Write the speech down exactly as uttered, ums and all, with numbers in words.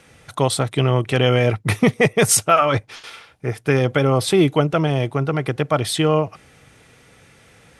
cosas que uno quiere ver, ¿sabes? Este, pero sí, cuéntame, cuéntame qué te pareció.